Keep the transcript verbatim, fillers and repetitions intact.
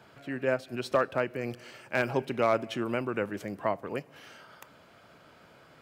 to your desk and just start typing and hope to God that you remembered everything properly.